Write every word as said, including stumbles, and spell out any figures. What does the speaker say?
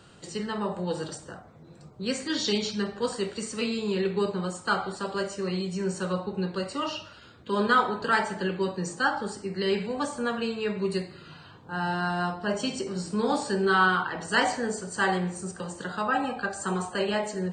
сильного возраста. Если женщина после присвоения льготного статуса оплатила единый совокупный платеж, то она утратит льготный статус, и для его восстановления будет э, платить взносы на обязательное социально-медицинское страхование как самостоятельный